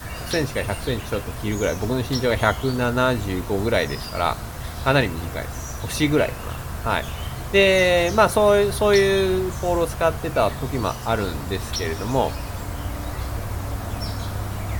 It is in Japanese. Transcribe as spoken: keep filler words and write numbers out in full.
センチかひゃくセンチちょっと切るぐらい、僕の身長がひゃくななじゅうごぐらいですから、かなり短いです。腰ぐらいかな。はい。で、まあそういう、そういうポールを使ってた時もあるんですけれども、